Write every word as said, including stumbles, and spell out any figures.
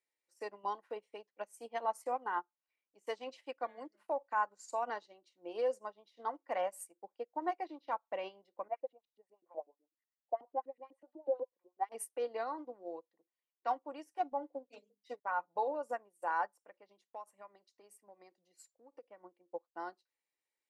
O ser humano foi feito para se relacionar. E se a gente fica muito focado só na gente mesmo, a gente não cresce. Porque como é que a gente aprende, como é que a gente desenvolve? Com a convivência do outro, né? Espelhando o outro. Então, por isso que é bom cultivar boas amizades, para que a gente possa realmente ter esse momento de escuta, que é muito importante.